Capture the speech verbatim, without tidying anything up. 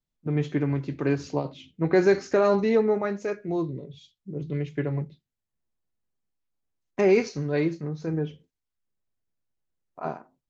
não me inspira muito ir para esses lados. Não quer dizer que se calhar um dia o meu mindset mude, mas, mas não me inspira muito. É isso, não é isso, não sei mesmo. Ah,